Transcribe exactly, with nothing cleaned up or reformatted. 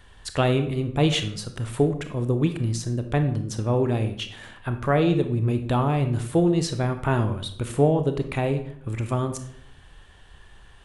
exclaim in impatience at the thought of the weakness and dependence of old age, and pray that we may die in the fullness of our powers before the decay of advanced